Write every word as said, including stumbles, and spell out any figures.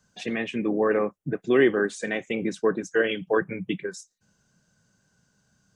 She mentioned the word of the pluriverse, and I think this word is very important because